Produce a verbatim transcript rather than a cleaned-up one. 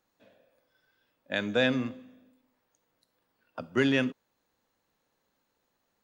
And then a brilliant